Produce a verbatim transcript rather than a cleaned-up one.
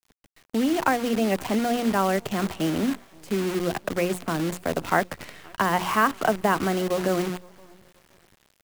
We are leading a ten million dollars campaign to raise funds for the park. Uh, half of that money will go in